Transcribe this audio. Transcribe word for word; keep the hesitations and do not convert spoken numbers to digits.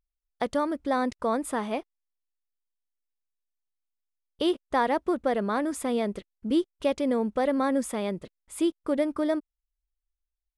Atomic plant कौन सा है? ए. तारापुर परमाणु संयंत्र, बी. कैटेनोम परमाणु संयंत्र, सी. कुडनकुलम।